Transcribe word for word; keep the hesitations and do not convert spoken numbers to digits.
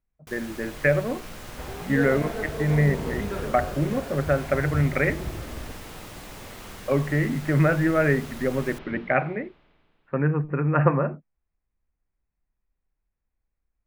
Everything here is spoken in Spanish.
del, del cerdo, y luego que tiene eh, vacuno, o sea, también le ponen res. Ok, ¿y qué más lleva de, digamos, de, de carne? ¿Son esos tres nada más?